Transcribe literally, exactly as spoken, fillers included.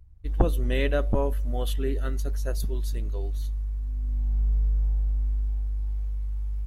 It was made up of mostly unsuccessful singles.